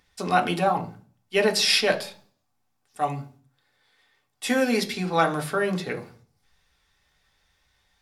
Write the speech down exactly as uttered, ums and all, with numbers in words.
doesn't let me down. Yet it's shit from two of these people I'm referring to.